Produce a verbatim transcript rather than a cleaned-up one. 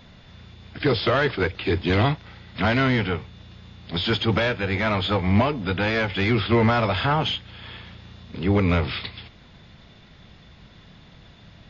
I feel sorry for that kid, you know? I know you do. It's just too bad that he got himself mugged the day after you threw him out of the house. You wouldn't have